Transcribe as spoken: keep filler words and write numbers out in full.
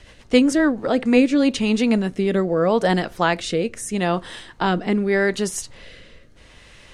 things are like majorly changing in the theater world and at Flag Shakes, you know, um, and we're just